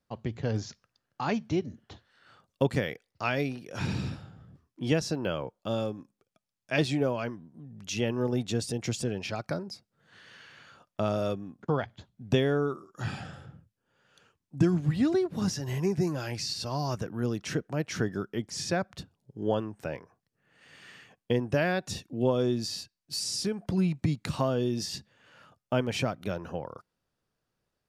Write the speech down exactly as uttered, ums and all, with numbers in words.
because I didn't. Okay, I yes and no. Um, as you know, I'm generally just interested in shotguns. Um, Correct. There, there really wasn't anything I saw that really tripped my trigger, except one thing, and that was simply because I'm a shotgun whore.